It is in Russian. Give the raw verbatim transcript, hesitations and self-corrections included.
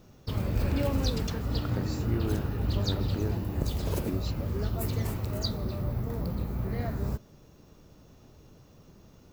Красивые зарубежные песни.